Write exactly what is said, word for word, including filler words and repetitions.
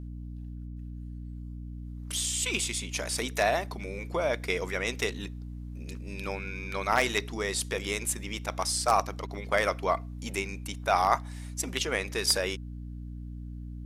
Sì, sì, sì, cioè sei te comunque che ovviamente l- non, non hai le tue esperienze di vita passata, però comunque hai la tua identità, semplicemente sei